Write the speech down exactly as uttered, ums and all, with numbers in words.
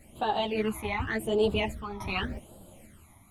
for earlier this year as an E B S volunteer.